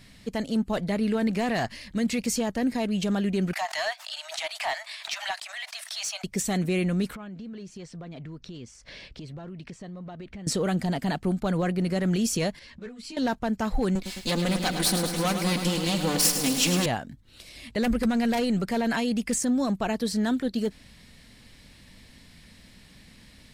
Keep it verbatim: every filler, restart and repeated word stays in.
import dari luar negara. Menteri Kesihatan Khairi Jamaluddin berkata ini menjadikan jumlah kumulatif kes yang dikesan varian Omicron di Malaysia sebanyak dua kes. Kes baru dikesan membabitkan seorang kanak-kanak perempuan warga negara Malaysia berusia lapan tahun yang menetap bersama keluarga di Lagos, Nigeria. Dalam perkembangan lain, bekalan air di kesemua empat ratus enam puluh tiga